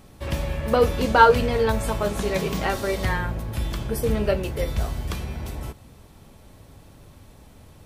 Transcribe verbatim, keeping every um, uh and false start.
ibawi na lang sa concealer if ever na gusto nyong gamitin to.